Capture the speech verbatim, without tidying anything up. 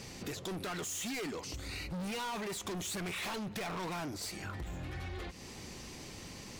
contra los cielos, ni hables con semejante arrogancia.